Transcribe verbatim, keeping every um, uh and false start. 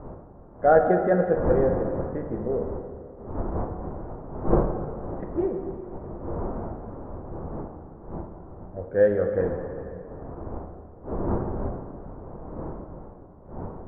Cada quien tiene su experiencia, sí, sin duda. Sí. Ok, ok.